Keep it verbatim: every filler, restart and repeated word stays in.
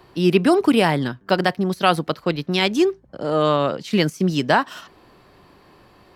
И ребенку реально, когда к нему сразу подходит не один э, член семьи, да,